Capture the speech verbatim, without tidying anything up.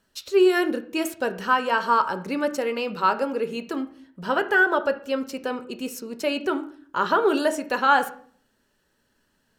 राष्ट्रियनृत्यस्पर्धायाः अग्रिमचरणे भागं ग्रहीतुं भवताम् अपत्यं चितम् इति सूचयितुम् अहम् उल्लसितः अस्मि।